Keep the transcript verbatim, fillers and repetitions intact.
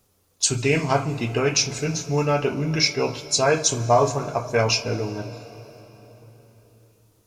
Zudem hatten die Deutschen fünf Monate ungestört Zeit zum Bau von Abwehrstellungen.